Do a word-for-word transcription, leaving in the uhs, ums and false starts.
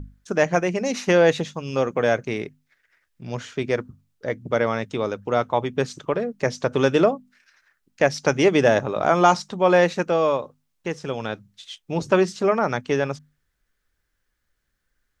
তো দেখা দেখি নেই, সেও এসে সুন্দর করে আর কি মুশফিকের একবারে মানে কি বলে পুরা কপি পেস্ট করে ক্যাচটা তুলে দিল, ক্যাচটা দিয়ে বিদায় হলো। আর লাস্ট বলে এসে তো কে ছিল মনে হয়, মুস্তাফিজ ছিল না, না কে যেন